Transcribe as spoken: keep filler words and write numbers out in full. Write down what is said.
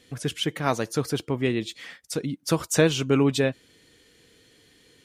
chcesz przekazać, co chcesz powiedzieć, co, co chcesz, żeby ludzie